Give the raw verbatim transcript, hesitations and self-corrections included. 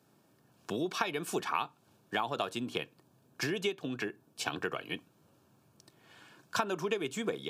不派人复查，然后到今天直接通知强制转运。看得出这位居委